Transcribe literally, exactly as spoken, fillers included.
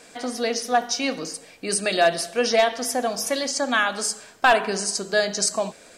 legislativos e os melhores projetos serão selecionados para que os estudantes